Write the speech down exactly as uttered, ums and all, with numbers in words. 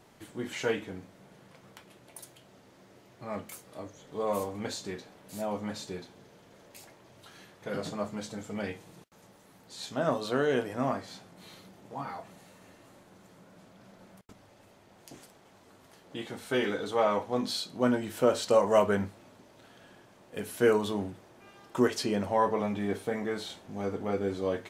We've shaken. Oh, I've, oh, I've misted. Now I've misted. Okay, that's enough misting for me. Smells really nice. Wow. You can feel it as well. Once, when you first start rubbing, it feels all gritty and horrible under your fingers, where the, where there's like